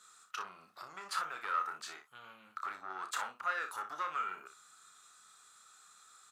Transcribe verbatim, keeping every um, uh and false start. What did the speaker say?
좀 국민 참여계라든지 음. 그리고 정파의 거부감을